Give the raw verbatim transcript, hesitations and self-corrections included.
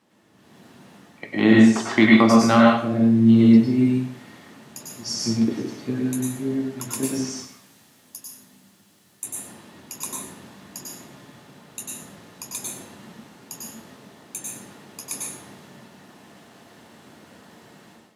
It's pretty close enough than it needed to be. Just get it together here like this.